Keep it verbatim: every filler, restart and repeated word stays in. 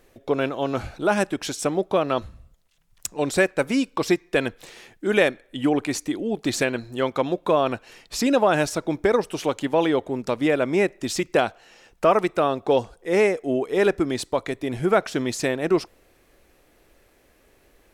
Ukkonen on lähetyksessä mukana, on se, että viikko sitten Yle julkisti uutisen, jonka mukaan siinä vaiheessa, kun perustuslakivaliokunta vielä mietti sitä, tarvitaanko E U-elpymispaketin hyväksymiseen eduskunnan